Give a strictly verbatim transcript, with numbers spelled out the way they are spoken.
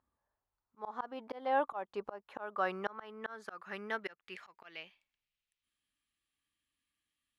মহাবিদ্যালয়ৰ কৰ্তৃপক্ষৰ গণ্যমান্য জঘন্য ব্যক্তিসকলে